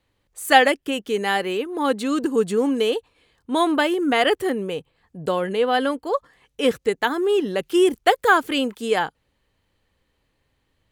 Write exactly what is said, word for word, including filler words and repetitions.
سڑک کے کنارے موجود ہجوم نے ممبئی میراتھن میں دوڑنے والوں کو اختتامی لکیر تک آفرین کیا۔